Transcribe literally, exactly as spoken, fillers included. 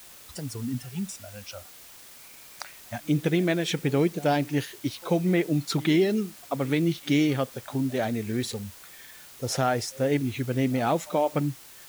Was ist denn so ein Interimsmanager? Ja, Interimmanager bedeutet eigentlich, ich komme, um zu gehen, aber wenn ich gehe, hat der Kunde eine Lösung. Das heißt, eben, ich übernehme Aufgaben,